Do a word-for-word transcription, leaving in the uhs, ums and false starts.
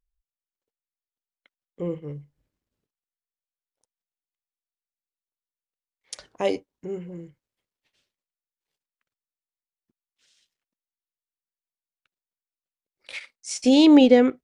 Ujú. Ay, ujú. Sí, miren.